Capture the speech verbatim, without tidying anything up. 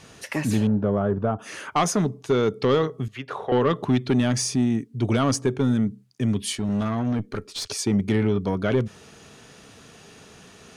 Living the life, да. Аз съм от този вид хора, които някакси до голяма степен емоционално и практически са емигрирали от България.